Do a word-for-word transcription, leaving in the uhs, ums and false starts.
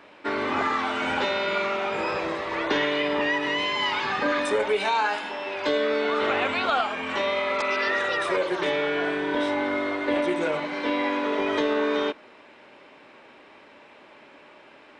For every high, for every low, for every every low.